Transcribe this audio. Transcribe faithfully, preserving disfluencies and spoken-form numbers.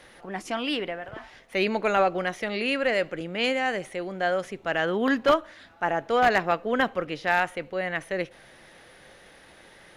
Vacunación libre, ¿verdad? Seguimos con la vacunación libre de primera, de segunda dosis para adultos, para todas las vacunas, porque ya se pueden hacer